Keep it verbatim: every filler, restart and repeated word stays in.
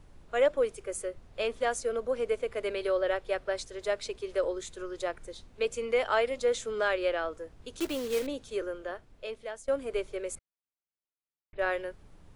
Para politikası, enflasyonu bu hedefe kademeli olarak yaklaştıracak şekilde oluşturulacaktır. Metinde ayrıca şunlar yer aldı. iki bin yirmi iki yılında enflasyon hedeflemesi istikrarını